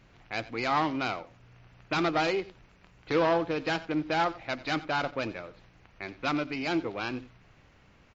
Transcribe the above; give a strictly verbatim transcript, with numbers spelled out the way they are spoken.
As we all know, some of these, too old to adjust themselves, have jumped out of windows, and some of the younger ones